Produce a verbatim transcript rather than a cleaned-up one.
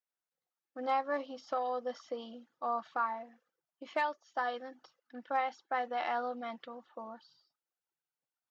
Whenever he saw the sea or fire, he felt silent, impressed by their elemental force.